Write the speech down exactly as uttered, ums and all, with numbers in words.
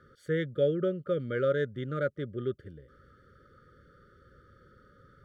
ସେ ଗଉଡ଼ଙ୍କ ମେଳରେ ଦିନରାତି ବୁଲୁଥିଲେ।